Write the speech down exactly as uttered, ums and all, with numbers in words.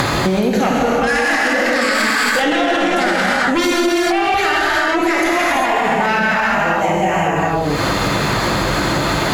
นี่ขอบคุณมากและนอกจากวิวนะคะลูกค้าชอบอะไรบ้างคะแต่เรา